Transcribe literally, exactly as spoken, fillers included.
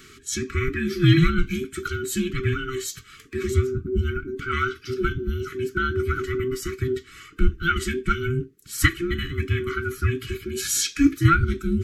So Poppy's really picked a closer list because of one reply to the written from his man before the time in the second. But that was it, though. Second minute in the game, I had a free kick and he scooped it out of the goal.